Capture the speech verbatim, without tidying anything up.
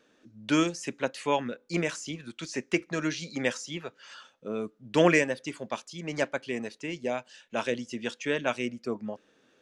de ces plateformes immersives, de toutes ces technologies immersives euh, dont les N F T font partie, mais il n'y a pas que les N F T, il y a la réalité virtuelle, la réalité augmentée.